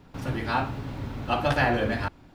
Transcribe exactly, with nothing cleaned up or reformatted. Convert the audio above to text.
สวัสดีครับรับกาแฟเลยไหมครับ